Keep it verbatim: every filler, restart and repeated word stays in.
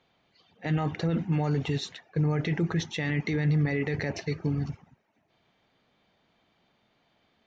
An ophthalmologist, converted to Christianity when he married a Catholic woman.